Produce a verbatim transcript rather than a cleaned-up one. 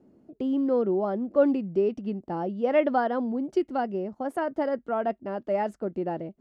ಟೀಮ್ನೋರು ಅನ್ಕೊಂಡಿದ್ ಡೇಟ್‌ಗಿಂತ ಎರಡ್ ವಾರ ಮುಂಚಿತ್ವಾಗೇ ಹೊಸ ಥರದ್ ಪ್ರಾಡಕ್ಟ್‌ನ ತಯಾರ್ಸ್‌ಕೊಟ್ಟಿದಾರೆ.